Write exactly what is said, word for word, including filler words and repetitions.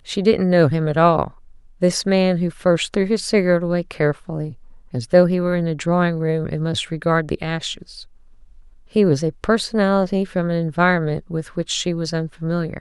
She didn't know him at all. This man who first threw his cigarette away carefully, as though he were in the drawing room and must regard the ashes. He was a personality from an environment with which she was unfamiliar.